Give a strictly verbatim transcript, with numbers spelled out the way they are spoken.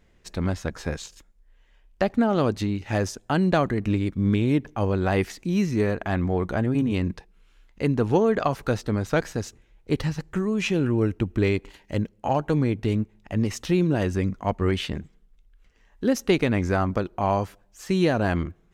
customer success. Technology has undoubtedly made our lives easier and more convenient. In the world of customer success, it has a crucial role to play in automating and streamlining operations. Let's take an example of C R M.